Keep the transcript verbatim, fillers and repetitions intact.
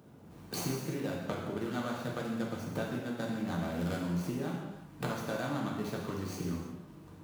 Si és cridat per cobrir una baixa per incapacitat indeterminada i renuncia, restarà en la mateixa posició.